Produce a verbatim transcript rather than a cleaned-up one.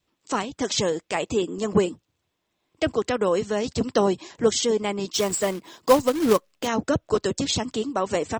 phải thực sự cải thiện nhân quyền. Trong cuộc trao đổi với chúng tôi, luật sư Nancy Jensen, cố vấn luật cao cấp của Tổ chức Sáng kiến Bảo vệ Pháp